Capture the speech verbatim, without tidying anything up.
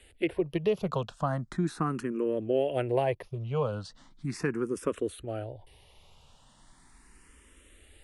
"It would be difficult to find two sons-in-law more unlike than yours," he said with a subtle smile.